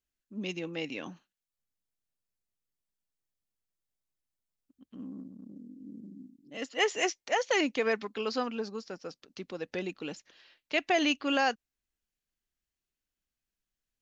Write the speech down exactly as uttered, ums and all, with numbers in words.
Medio, medio. Mm, Es, es, es, esto tiene que ver porque a los hombres les gusta este tipo de películas. ¿Qué película?